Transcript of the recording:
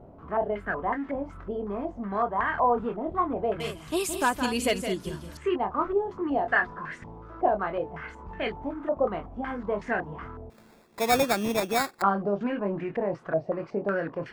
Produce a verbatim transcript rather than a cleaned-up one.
A restaurantes, cines, moda o llenar la nevera. Es fácil y sencillo. Sin agobios ni atascos. Camaretas, el centro comercial de Soria. ¿Qué tal iba? Mira ya. Al dos mil veintitrés, tras el éxito del que